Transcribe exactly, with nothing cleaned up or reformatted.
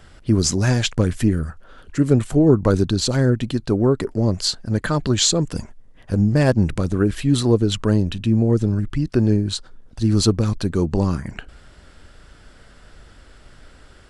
He was lashed by fear, driven forward by the desire to get to work at once and accomplish something, and maddened by the refusal of his brain to do more than repeat the news that he was about to go blind.